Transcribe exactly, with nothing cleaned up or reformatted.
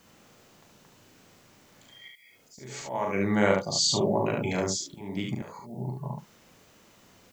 Se fadern möta sonen i hans indignation.